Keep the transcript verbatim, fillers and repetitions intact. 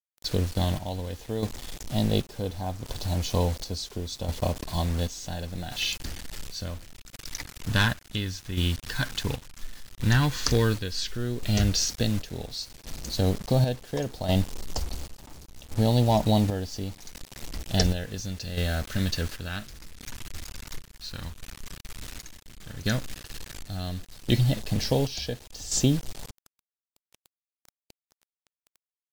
This would have gone all the way through, and they could have the potential to screw stuff up on this side of the mesh. So that is the cut tool. Now for the screw and spin tools. So go ahead, create a plane. We only want one vertice, and there isn't a uh, primitive for that. So there we go. Um, you can hit Control Shift C